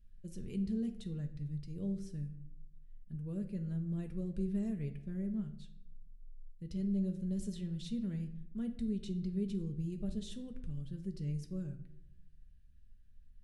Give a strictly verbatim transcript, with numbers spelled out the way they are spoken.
Lots of intellectual activity also, and work in them might well be varied very much. The tending of the necessary machinery might to each individual be but a short part of the day's work.